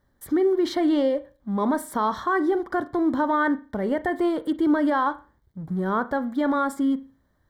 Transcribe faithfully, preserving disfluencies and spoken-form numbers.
अस्मिन् विषये मम साहाय्यं कर्तुं भवान् प्रयतते इति मया ज्ञातव्यमासीत्।